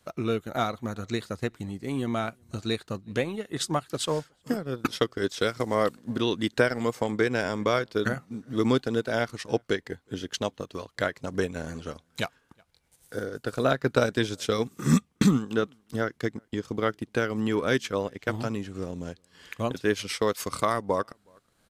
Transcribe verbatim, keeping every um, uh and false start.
leuk en aardig, maar dat licht dat heb je niet in je, maar dat licht dat ben je. Is, mag ik dat zo? Ja, dat, zo kun je het zeggen, maar ik bedoel, die termen van binnen en buiten, ja. we moeten het ergens oppikken. Dus ik snap dat wel, kijk naar binnen en zo. Ja. Uh, tegelijkertijd is het zo, dat, ja, kijk, je gebruikt die term New Age al, ik heb uh-huh. daar niet zoveel mee. Want? Het is een soort vergaarbak